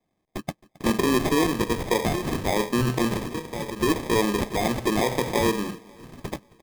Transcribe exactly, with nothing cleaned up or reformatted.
Die Kommission wird es voranschreiten und die Rückgabe des Landes geplant genau verfolgen.